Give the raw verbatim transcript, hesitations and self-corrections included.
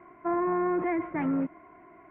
All the things